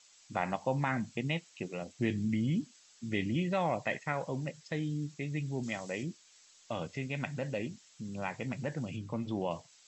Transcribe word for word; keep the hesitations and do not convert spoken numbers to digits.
và nó có mang một cái nét kiểu là huyền bí về lý do là tại sao ông lại xây cái dinh vua mèo đấy ở trên cái mảnh đất đấy, là cái mảnh đất mà hình con rùa.